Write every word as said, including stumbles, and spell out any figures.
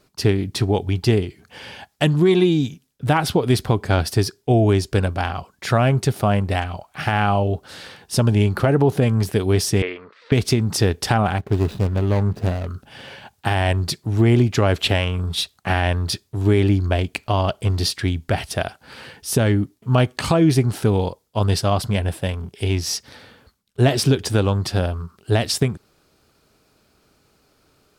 to to what we do. And really, that's what this podcast has always been about, trying to find out how some of the incredible things that we're seeing fit into talent acquisition in the long term and really drive change and really make our industry better. So my closing thought on this Ask Me Anything is, let's look to the long term. Let's think